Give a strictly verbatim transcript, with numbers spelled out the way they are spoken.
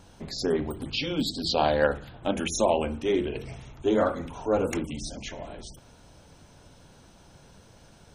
like say, what the Jews desire under Saul and David. They are incredibly decentralized.